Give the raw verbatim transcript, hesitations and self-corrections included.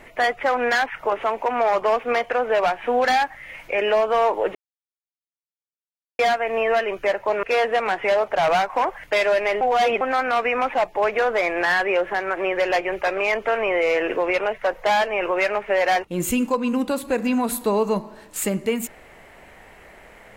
Está hecha un asco, son como dos metros de basura, el lodo ha venido a limpiar con que es demasiado trabajo, pero en el uno no vimos apoyo de nadie, o sea, no, ni del ayuntamiento, ni del gobierno estatal, ni del gobierno federal. En cinco minutos perdimos todo. Sentencia.